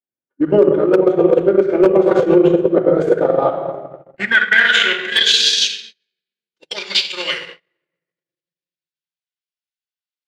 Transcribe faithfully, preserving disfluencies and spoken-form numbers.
Λοιπόν, καλό μας καλοσπέδες, καλό μας αξιόλους αυτό να περάσετε καλά. Είναι μέρες οι οποίες ο κόσμος τρώει.